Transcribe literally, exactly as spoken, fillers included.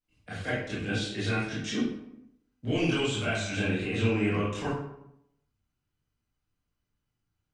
Effectiveness is after two. One dose of AstraZeneca is only about thirty.